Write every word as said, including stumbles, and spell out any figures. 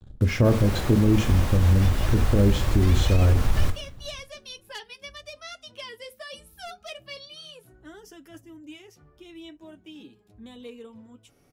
A sharp exclamation from him took Bryce to his side. ¡Empieza mi examen de matemáticas! ¡Estoy súper feliz! Ah, ¿sacaste un diez? ¡Qué bien por ti! Me alegro mucho.